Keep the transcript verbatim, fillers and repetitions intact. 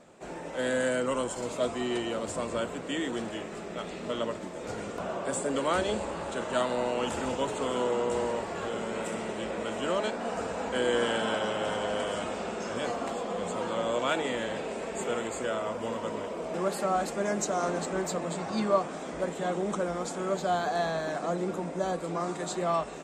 E loro sono stati abbastanza effettivi, quindi una bella partita. Testa in domani, cerchiamo il primo posto eh, del girone e, e niente, pensando a domani e spero che sia buono per noi. Questa esperienza è un'esperienza positiva perché comunque la nostra rosa è all'incompleto, ma anche sia